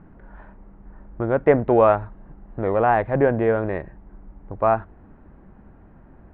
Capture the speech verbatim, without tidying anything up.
มึงก็เตรียมตัวเหลือเวลาแค่เดือนเดียวเนี่ยถูกปะ